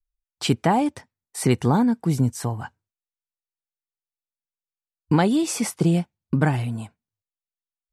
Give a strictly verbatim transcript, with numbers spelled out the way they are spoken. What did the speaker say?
Читает Светлана Кузнецова. Моей сестре Брайоне.